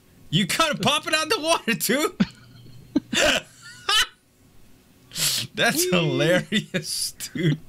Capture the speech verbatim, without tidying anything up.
You gotta pop it out the water too. That's hilarious, dude.